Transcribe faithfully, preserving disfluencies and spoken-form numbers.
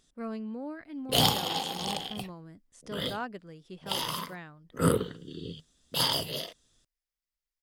growing more and more jealous moment by moment. Still doggedly he held his ground.